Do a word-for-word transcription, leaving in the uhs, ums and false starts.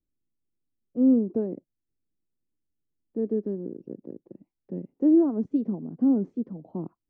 嗯，对。对对对对对对对对，这就是他们系统嘛，他们系统化。